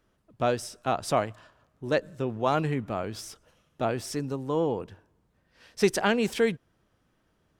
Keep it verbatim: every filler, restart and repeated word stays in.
boast. Uh, sorry, let the one who boasts boast in the Lord. See, it's only through